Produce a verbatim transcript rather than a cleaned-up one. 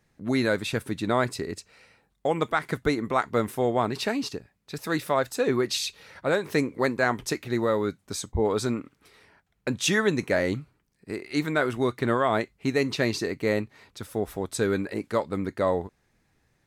win over Sheffield United, on the back of beating Blackburn four one, he changed it to three five two, which I don't think went down particularly well with the supporters. And and during the game, even though it was working all right, he then changed it again to four four two, and it got them the goal.